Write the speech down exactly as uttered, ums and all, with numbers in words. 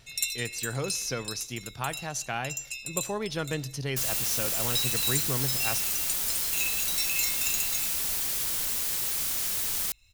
It's your host, Sober Steve, the podcast guy. And before we jump into today's episode, I want to take a brief moment to ask...